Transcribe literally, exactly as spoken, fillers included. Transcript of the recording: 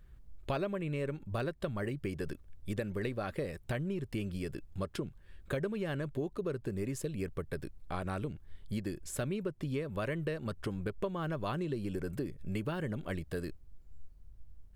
பல மணி நேரம் பலத்த மழை பெய்தது, இதன் விளைவாக தண்ணீர் தேங்கியது மற்றும் கடுமையான போக்குவரத்து நெரிசல் ஏற்பட்டது, ஆனாலும் இது சமீபத்திய வறண்ட மற்றும் வெப்பமான வானிலையிலிருந்து நிவாரணம் அளித்தது.